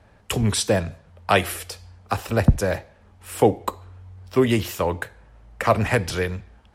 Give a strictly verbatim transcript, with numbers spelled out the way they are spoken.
Twngsten, Aifft, Athletau, Ffowc, Ddwyieithog, Carnhedryn,